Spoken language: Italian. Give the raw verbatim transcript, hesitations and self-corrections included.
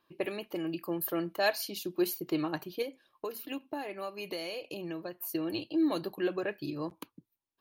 permettano di confrontarsi su queste tematiche o sviluppare nuove idee e innovazioni in modo collaborativo.